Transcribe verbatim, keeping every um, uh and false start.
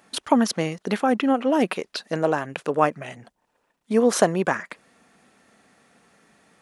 Just promise me that if I do not like it in the land of the white men, you will send me back.